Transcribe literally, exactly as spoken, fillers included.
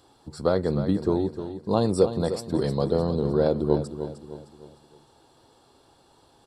Volkswagen Beetle lines up next to a modern red Volkswagen.